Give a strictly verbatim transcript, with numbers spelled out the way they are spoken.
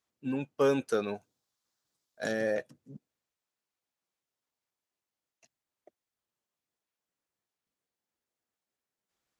num pântano. É...